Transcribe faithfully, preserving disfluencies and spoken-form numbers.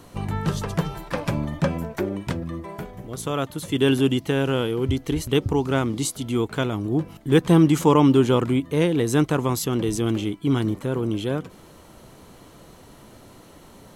Bonsoir à tous fidèles auditeurs et auditrices des programmes du studio Kalangu. Le thème du forum d'aujourd'hui est les interventions des O N G humanitaires au Niger.